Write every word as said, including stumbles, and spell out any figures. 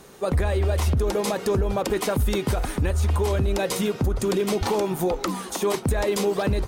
Bagai vachitoloma toloma petafika nachikoni ngatipu tuli mukomvo short time vane